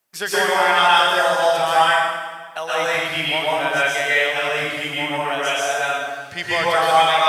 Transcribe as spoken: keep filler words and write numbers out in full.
Things are going on out there all the time. L A P D won't investigate. L A P D won't arrest them. People are talking about